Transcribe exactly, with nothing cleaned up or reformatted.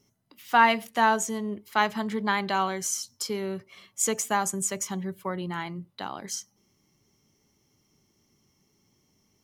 five thousand five hundred nine dollars to six thousand six hundred forty-nine dollars.